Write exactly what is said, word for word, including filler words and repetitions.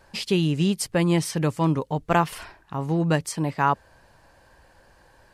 Chtějí víc peněz do fondu oprav a vůbec nechápu.